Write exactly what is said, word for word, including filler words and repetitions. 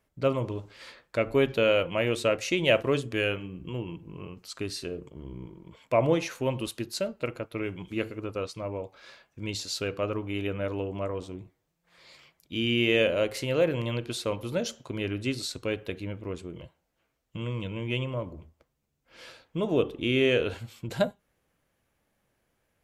Давно было. Какое-то мое сообщение о просьбе, ну, так сказать, помочь фонду «Спеццентр», который я когда-то основал вместе со своей подругой Еленой Орловой-Морозовой. И Ксения Ларина мне написала: ты знаешь, сколько меня людей засыпают такими просьбами? Ну, нет, ну я не могу. Ну вот, и да,